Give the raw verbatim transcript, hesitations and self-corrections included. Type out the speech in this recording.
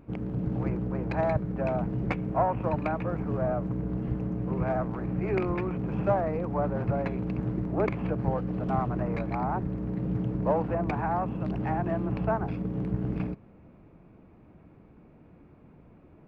We, we've had uh, also members who have who have refused to say whether they would support the nominee or not, both in the House and, and in the Senate.